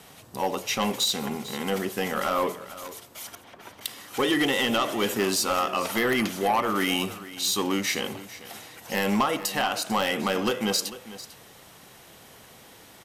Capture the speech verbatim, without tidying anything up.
all the chunks and, and everything are out. What you're going to end up with is uh, a very watery solution. And my test, my, my litmus